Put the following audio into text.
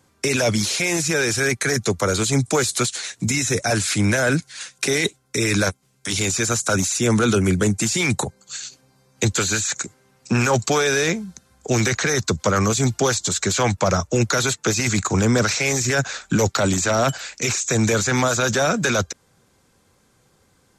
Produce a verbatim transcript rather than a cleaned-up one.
eh, la vigencia de ese decreto para esos impuestos dice al final que eh, la vigencia es hasta diciembre del dos mil veinticinco. Entonces, no puede un decreto para unos impuestos que son para un caso específico, una emergencia localizada, extenderse más allá de la